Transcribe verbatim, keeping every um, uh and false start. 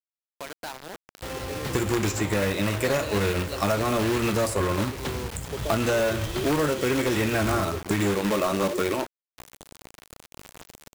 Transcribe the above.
திருப்பூர் டிஸ்ட்ரிக்டை இணைக்கிற ஒரு அழகான ஊர்னு தான் சொல்லணும். அந்த ஊரோட பெருமைகள் என்னன்னா வீடியோ ரொம்ப லாங்காக போயிடும்.